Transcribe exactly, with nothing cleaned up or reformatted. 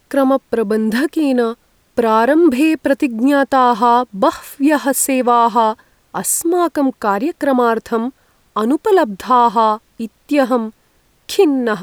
क्रमप्रबन्धकेन प्रारम्भे प्रतिज्ञाताः बह्व्यः सेवाः अस्माकं कार्यक्रमार्थम् अनुपलब्धाः इत्यहं खिन्नः।